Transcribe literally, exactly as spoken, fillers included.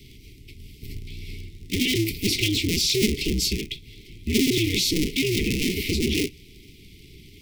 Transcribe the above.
This comes from a sewer concept. You and your son are doing it because of it.